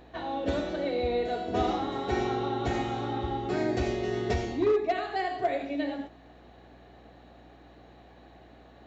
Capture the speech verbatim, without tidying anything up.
You got that breaking up.